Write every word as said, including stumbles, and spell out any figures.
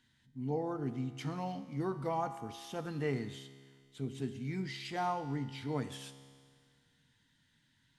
Lord, or the eternal, your God, for seven days. So it says, you shall rejoice.